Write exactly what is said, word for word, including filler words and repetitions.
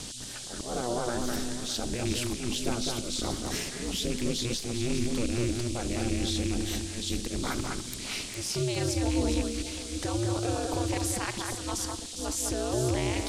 Ora, ora, sappiamo circostanze, non sei che esiste muito lento, trabalhando, se trabalhando. Isso mesmo, Rui. Então, uh, conversar aqui com a nossa população, né,